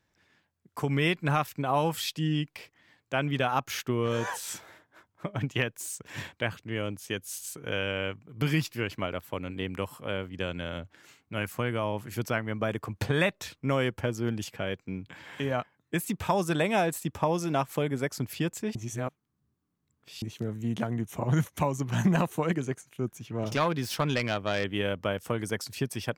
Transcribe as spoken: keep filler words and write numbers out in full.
kometenhaften Aufstieg, dann wieder Absturz. Und jetzt dachten wir uns, jetzt äh, berichten wir euch mal davon und nehmen doch äh, wieder eine neue Folge auf. Ich würde sagen, wir haben beide komplett neue Persönlichkeiten. Ja. Ist die Pause länger als die Pause nach Folge sechsundvierzig? Sie ist ja nicht mehr, wie lang die Pause nach Folge sechsundvierzig war. Ich glaube, die ist schon länger, weil wir bei Folge sechsundvierzig hatten